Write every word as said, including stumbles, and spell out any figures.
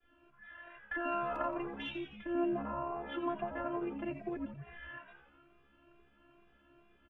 că am reușit la jumătatea anului trecut